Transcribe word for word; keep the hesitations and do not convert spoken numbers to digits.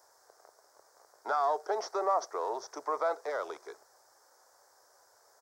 Now pinch the nostrils to prevent air leakage.